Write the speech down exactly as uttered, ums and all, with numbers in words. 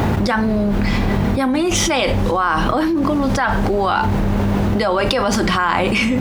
ยังยังไม่เสร็จว่ะเอ้ยมันก็รู้จักกูอะเดี๋ยวไว้เก็บวันสุดท้าย